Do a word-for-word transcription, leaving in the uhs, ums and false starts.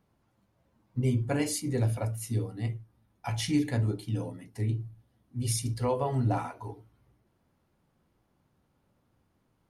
Nei pressi della frazione, a circa due chilometri, vi si trova un lago.